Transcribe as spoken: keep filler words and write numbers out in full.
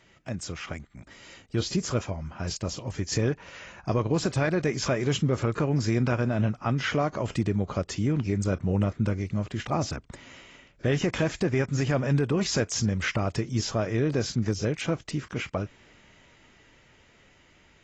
einzuschränken. Justizreform heißt das offiziell, aber große Teile der israelischen Bevölkerung sehen darin einen Anschlag auf die Demokratie und gehen seit Monaten dagegen auf die Straße. Welche Kräfte werden sich am Ende durchsetzen im Staate Israel, dessen Gesellschaft tief gespalten ist?